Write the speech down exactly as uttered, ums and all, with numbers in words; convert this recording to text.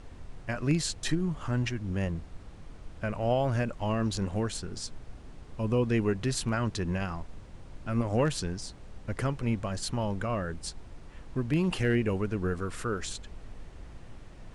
At least two hundred men, and all had arms and horses, although they were dismounted now, and the horses, accompanied by small guards, were being carried over the river first.